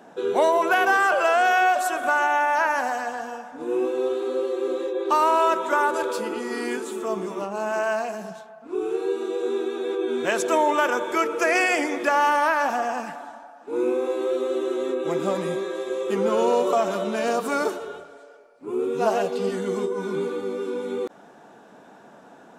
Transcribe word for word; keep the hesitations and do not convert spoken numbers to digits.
Won't let our love survive or dry the tears from your eyes. Let's don't let a good thing die. When, honey, you know I've never liked you.